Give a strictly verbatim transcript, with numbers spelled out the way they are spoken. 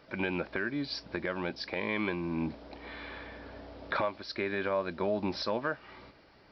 And in the thirties, the governments came and confiscated all the gold and silver.